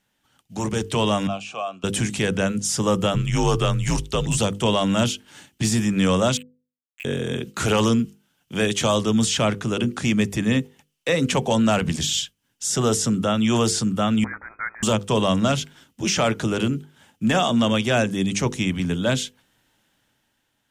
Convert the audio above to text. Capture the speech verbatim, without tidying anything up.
Gurbette olanlar, şu anda Türkiye'den, sıladan, yuvadan, yurttan uzakta olanlar bizi dinliyorlar. Ee, kralın ve çaldığımız şarkıların kıymetini en çok onlar bilir. Sılasından, yuvasından uzakta olanlar bu şarkıların ne anlama geldiğini çok iyi bilirler.